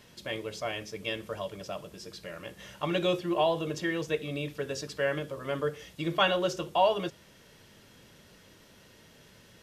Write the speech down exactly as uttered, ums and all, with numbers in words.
Spangler Science again for helping us out with this experiment. I'm going to go through all of the materials that you need for this experiment, but remember, you can find a list of all the materials